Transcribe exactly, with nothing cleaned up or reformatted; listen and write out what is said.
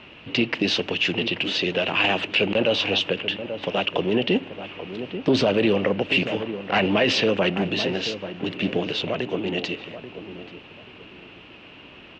take this opportunity to say that I have tremendous respect for that community. Those are very honorable people. And myself, I do business with people of the Somali community.